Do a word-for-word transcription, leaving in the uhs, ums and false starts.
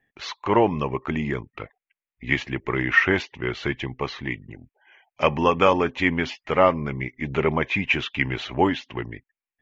скромного клиента, если происшествие с этим последним обладало теми странными и драматическими свойствами,